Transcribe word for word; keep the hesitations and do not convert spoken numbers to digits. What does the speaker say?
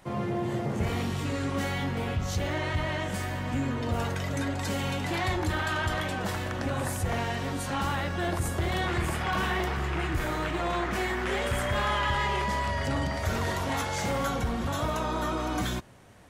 Thank you, N H S. You walk through day and night. You're sad and tired, but still inspired. We know you'll win this fight. Don't feel that you're alone.